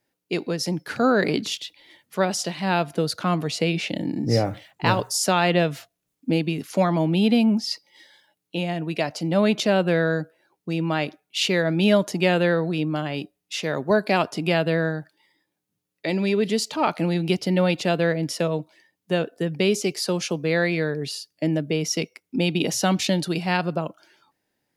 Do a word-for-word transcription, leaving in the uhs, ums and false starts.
it was encouraged for us to have those conversations yeah, yeah. outside of maybe formal meetings. And we got to know each other. We might share a meal together. We might share a workout together. And we would just talk and we would get to know each other. And so the the basic social barriers and the basic maybe assumptions we have about